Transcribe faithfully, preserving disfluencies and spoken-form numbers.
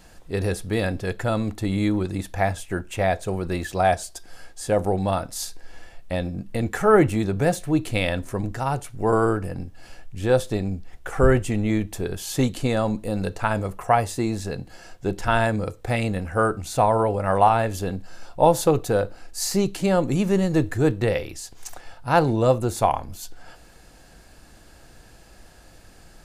it has been to come to you with these pastor chats over these last several months and encourage you the best we can from God's Word, and just encouraging you to seek Him in the time of crises and the time of pain and hurt and sorrow in our lives, and also to seek Him even in the good days. I love the Psalms.